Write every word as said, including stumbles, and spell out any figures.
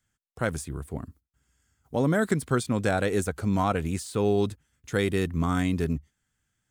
Privacy reform. While Americans' personal data is a commodity sold, traded, mined, and